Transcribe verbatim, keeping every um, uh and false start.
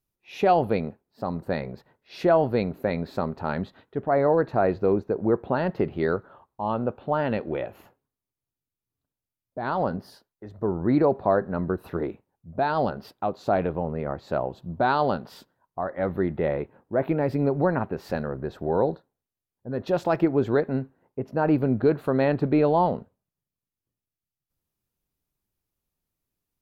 shelving some things, shelving things sometimes to prioritize those that we're planted here on the planet with. Balance is burrito part number three. Balance outside of only ourselves. Balance our everyday, recognizing that we're not the center of this world, and that just like it was written, it's not even good for man to be alone.